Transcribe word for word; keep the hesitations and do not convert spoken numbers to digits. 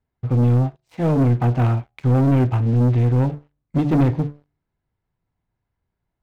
그러며 체험을 받아 교훈을 받는 대로 믿음의 국